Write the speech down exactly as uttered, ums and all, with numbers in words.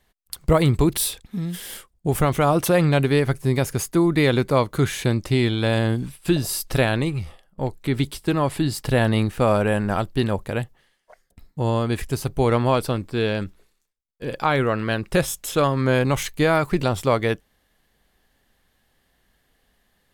bra inputs. Mm. Och framförallt så ägnade vi faktiskt en ganska stor del av kursen till eh, fysträning och vikten av fysträning för en alpinåkare. Och vi fick testa på, de har ett sånt eh, Ironman-test som eh, norska skidlandslaget